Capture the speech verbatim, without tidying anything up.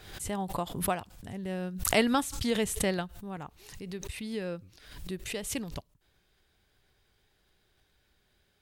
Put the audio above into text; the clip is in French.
C'est encore, voilà. Elle, euh, elle m'inspire, Estelle. Voilà. Et depuis, euh, depuis assez longtemps.